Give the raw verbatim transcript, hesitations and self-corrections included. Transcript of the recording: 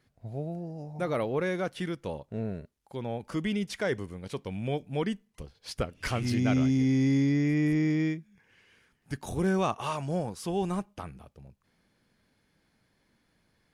だから俺が着ると、うん、この首に近い部分がちょっとももりっとした感じになるわけ。へー。でこれはああもうそうなったんだと思って。